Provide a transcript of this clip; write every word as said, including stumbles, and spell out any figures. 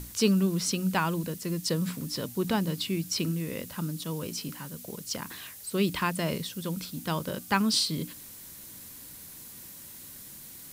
进入新大陆的这个征服者不断的去侵略他们周围其他的国家，所以他在书中提到的当时